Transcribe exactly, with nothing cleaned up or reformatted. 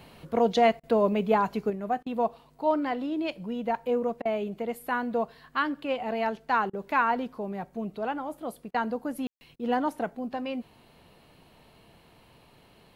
Progetto mediatico innovativo con linee guida europee, interessando anche realtà locali come appunto la nostra, ospitando così il nostro appuntamento